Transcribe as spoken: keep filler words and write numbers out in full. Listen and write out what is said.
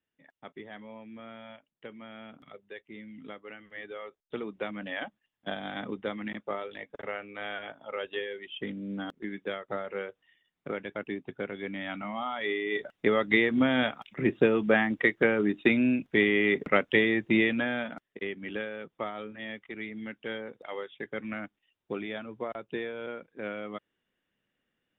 අපි හැමෝමටම අත්දැකීම් ලැබෙන මේ දවස්වල උද්දමනය උද්දමනය පාලනය කරන්න රජය විසින් විවිධාකාර වැඩ කටයුතු කරගෙන යනවා. ඒ ඒ වගේම රිසර්ව් බැංක් එක විසින් මේ රටේ තියෙන ඒ මිල පාලනය කිරීමට අවශ්‍ය කරන පොලි අනුපාතය